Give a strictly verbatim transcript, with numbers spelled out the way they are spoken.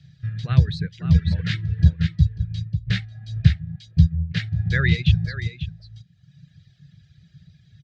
Flower sift, flower sift. Variations, variations.